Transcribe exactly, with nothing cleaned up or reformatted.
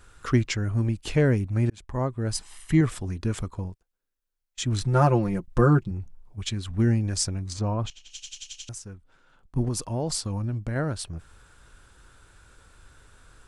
creature whom he carried made his progress fearfully difficult. She was not only a burden, which is weariness and exhaustion, but was also an embarrassment.